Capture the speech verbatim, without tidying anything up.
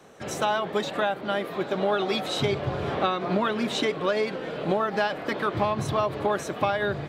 Style bushcraft knife with the more leaf shape, um, more leaf shaped blade, more of that thicker palm swell, of course the fire